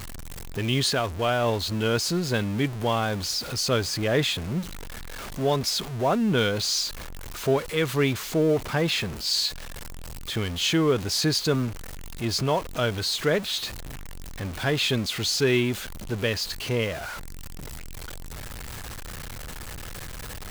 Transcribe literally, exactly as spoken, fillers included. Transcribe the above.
The New South Wales Nurses and Midwives Association wants one nurse for every four patients to ensure the system is not overstretched and patients receive the best care.